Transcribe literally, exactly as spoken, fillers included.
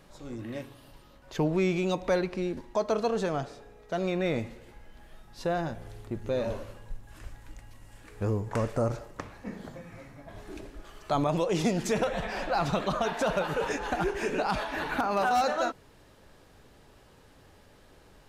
So ini Jowi iki ngepel iki kotor terus ya Mas? Kan ngene. Set dipel. Loh, kotor. Tambah mbok injek, tambah kotor. Tambah kotor.